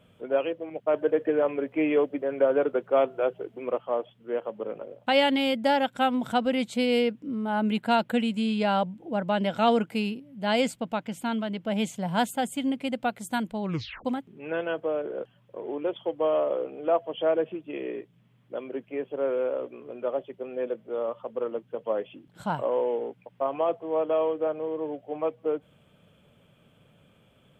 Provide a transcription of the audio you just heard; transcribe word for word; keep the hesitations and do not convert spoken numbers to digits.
د هغې په مقابله کې د امریکې یو بلین ډالر د کال داسې دومره خاص لویه خبره نه ده. یعنې دا رقم خبرې چې امریکا کړي دي یا ورباندې غور کوي دا هیڅ په پاکستان باندې په هیڅ لحاظ تاثیر نه کوي د پاکستان په ولس حکومت؟ نه نه په ولس خو به لا خوشحاله شي چې د امریکې سره دغه چې کوم نه لږ خبره لږ صفا شي او مقامات والا او د نور حکومت